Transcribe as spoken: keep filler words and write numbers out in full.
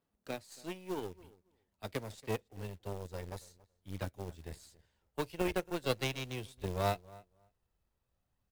が水曜日、明けましておめでとうございます。飯田浩司です。お昼の飯田浩司のデイリーニュースでは、